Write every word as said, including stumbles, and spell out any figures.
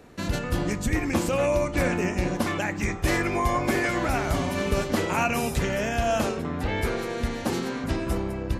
You treated me so dirty, like you didn't want me around, but I don't care.